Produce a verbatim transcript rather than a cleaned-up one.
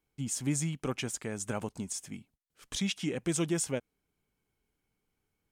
s vizí pro české zdravotnictví. V příští epizodě své